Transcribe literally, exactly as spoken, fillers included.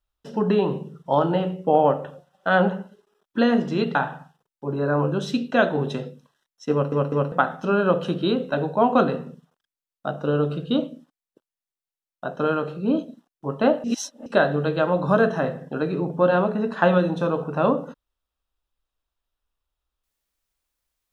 pudding on a pot and placed it Odia रे हमर जो सिक्का कहूचे से वर्त वर्त वर्त पात्र रे रखी की ताको कोन कले पात्र रे रखी की पात्र रे रखी की गोटे सिक्का जोटा कि हम घरे थाए जोटा कि ऊपर हम किसी खाइबा जिंस रखु थाउ